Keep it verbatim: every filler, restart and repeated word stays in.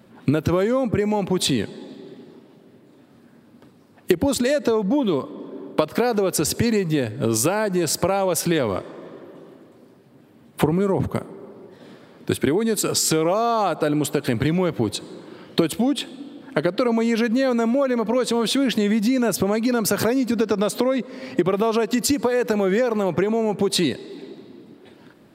на твоем прямом пути. И после этого буду подкрадываться спереди, сзади, справа, слева. Формулировка. То есть приводится сират аль-мустаким, прямой путь. Тот путь, о котором мы ежедневно молим и просим о Всевышний: веди нас, помоги нам сохранить вот этот настрой и продолжать идти по этому верному прямому пути.